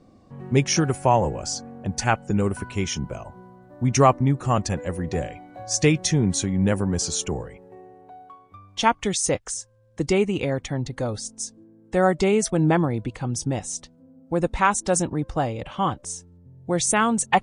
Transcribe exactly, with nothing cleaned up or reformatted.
Make sure to follow us and tap the notification bell. We drop new content every day. Stay tuned so you never miss a story. Chapter six. The Day the Air Turned to Ghosts. There are days when memory becomes mist, where the past doesn't replay, it haunts, where sounds echo